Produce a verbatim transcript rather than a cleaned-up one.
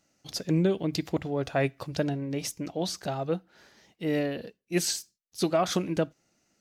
zu Ende und die Photovoltaik kommt dann in der nächsten Ausgabe. Äh, ist sogar schon in der